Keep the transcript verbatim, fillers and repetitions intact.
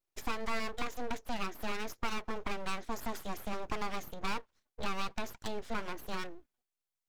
Usando amplias investigaciones para comprender su asociación con obesidad, diabetes e inflamación.